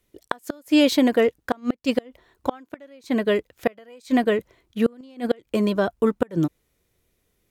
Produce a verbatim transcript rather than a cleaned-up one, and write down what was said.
അസോസിയേഷനുകൾ, കമ്മിറ്റികൾ, കോൺഫെഡറേഷനുകൾ, ഫെഡറേഷനുകൾ, യൂണിയനുകൾ എന്നിവ ഉൾപ്പെടുന്നു.